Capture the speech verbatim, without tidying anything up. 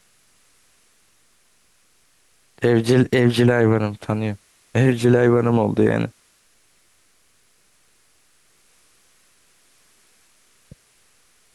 Evcil evcil hayvanım, tanıyorum. Evcil hayvanım oldu yani.